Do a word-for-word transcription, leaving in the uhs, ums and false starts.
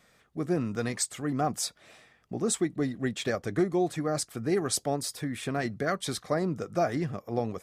within the next three months. Well, this week we reached out to Google to ask for their response to Sinead Boucher's claim that they, along with